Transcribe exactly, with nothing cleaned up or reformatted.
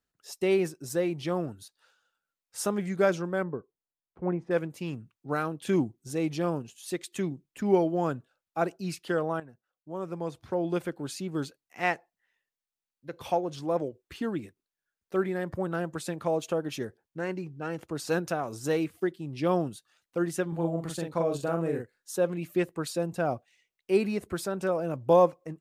stays Zay Jones. Some of you guys remember twenty seventeen, round two, Zay Jones, six two, two oh one, out of East Carolina. One of the most prolific receivers at the college level, period. thirty-nine point nine percent college target share, ninety-ninth percentile, Zay freaking Jones, thirty-seven point one percent college dominator, seventy-fifth percentile, eightieth percentile and above in